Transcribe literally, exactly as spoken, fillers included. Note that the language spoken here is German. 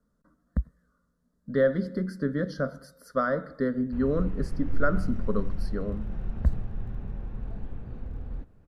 Der wichtigste Wirtschaftszweig der Region ist die Pflanzenproduktion.